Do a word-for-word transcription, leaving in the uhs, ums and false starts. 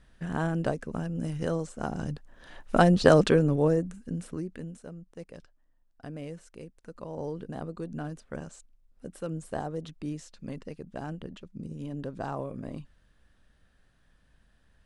And I climb the hillside, find shelter in the woods, and sleep in some thicket. I may escape the cold and have a good night's rest, but some savage beast may take advantage of me and devour me.